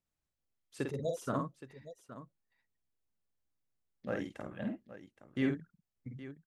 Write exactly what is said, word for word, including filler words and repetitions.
Você tem noção? Você tem noção? Aí, tá vendo? Aí, tá vendo? Eu, Eu,